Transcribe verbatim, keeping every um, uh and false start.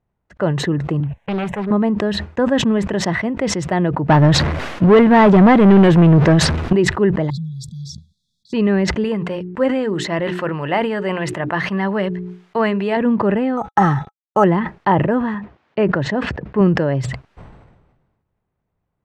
Consulting. En estos momentos, todos nuestros agentes están ocupados. Vuelva a llamar en unos minutos. Disculpe las molestias. Si no es cliente, puede usar el formulario de nuestra página web o enviar un correo a hola arroba ecosoft punto es.